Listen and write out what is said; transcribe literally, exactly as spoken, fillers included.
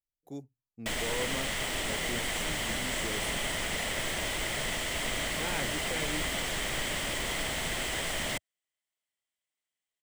nke ọma maka etiti na-adịkarị